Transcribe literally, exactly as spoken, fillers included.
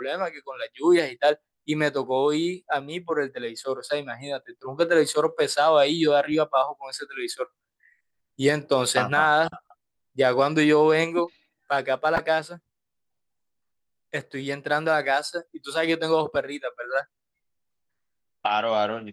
problema, que con las lluvias y tal, y me tocó ir a mí por el televisor, o sea, imagínate, tronco el televisor pesado ahí, yo de arriba para abajo con ese televisor. Y entonces Ajá. nada, ya cuando yo vengo para acá, para la casa, estoy entrando a la casa, y tú sabes que yo tengo dos perritas, ¿verdad? Claro, claro,